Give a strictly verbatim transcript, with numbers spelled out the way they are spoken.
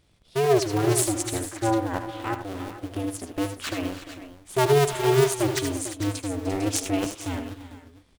Here is one sister curled up happily against a big tree, setting tiny stitches into a very straight hem.